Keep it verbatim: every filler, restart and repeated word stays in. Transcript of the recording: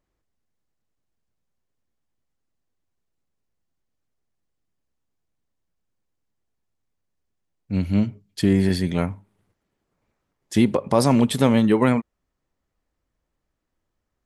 Ujú. Sí, sí, sí, claro. Sí, pa- pasa mucho también. Yo, por ejemplo,